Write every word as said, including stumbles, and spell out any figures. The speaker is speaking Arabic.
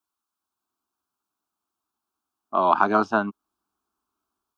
آه، حاجة مثلًا